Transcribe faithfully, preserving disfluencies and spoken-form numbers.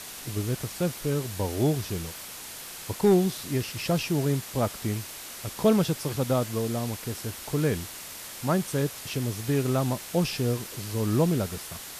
ובבית הספר ברור שלא. בקורס יש שישה שיעורים פרקטיים על כל מה שצריך לדעת בעולם הכסף, כולל מיינדסט שמסביר למה עושר זו לא מילה גסה.